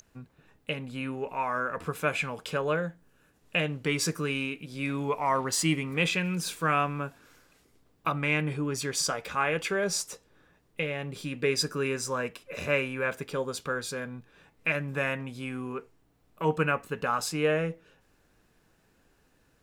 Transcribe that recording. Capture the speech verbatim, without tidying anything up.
and you are a professional killer, and basically you are receiving missions from a man who is your psychiatrist, and he basically is like, hey, you have to kill this person, and then you open up the dossier,